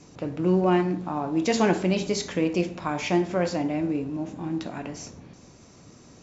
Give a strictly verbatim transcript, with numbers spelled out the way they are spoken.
the blue one, or we just want to finish this creative portion first and then we move on to others?